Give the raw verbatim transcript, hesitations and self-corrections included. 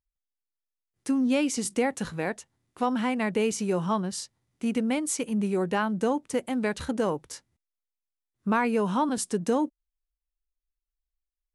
Toen Jezus dertig werd, kwam hij naar deze Johannes, die de mensen in de Jordaan doopte en werd gedoopt. Maar Johannes de doop